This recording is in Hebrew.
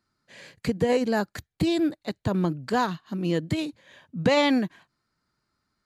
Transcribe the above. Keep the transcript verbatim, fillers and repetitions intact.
כדי להקטין את המגע המיידי בין